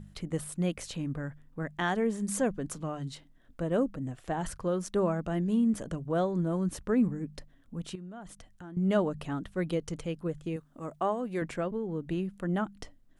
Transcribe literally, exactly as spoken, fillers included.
to the snake's chamber, where adders and serpents lodge, but open the fast-closed door by means of the well-known spring root, which you must on no account forget to take with you, or all your trouble will be for naught.